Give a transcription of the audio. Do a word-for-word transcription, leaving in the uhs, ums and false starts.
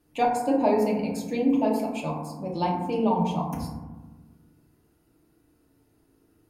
Juxtaposing extreme close-up shots with lengthy long shots.